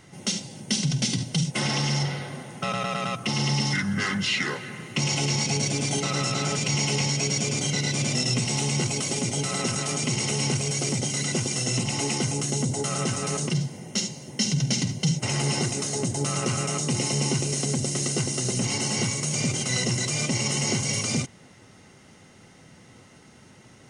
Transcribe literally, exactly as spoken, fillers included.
Dementia.